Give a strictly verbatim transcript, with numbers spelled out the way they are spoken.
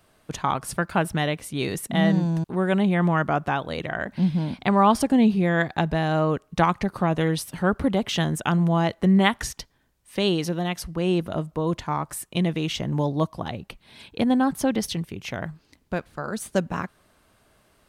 Botox for cosmetics use. And mm. we're going to hear more about that later. Mm-hmm. And we're also going to hear about Doctor Carruthers, her predictions on what the next phase or the next wave of Botox innovation will look like in the not so distant future. But first, the back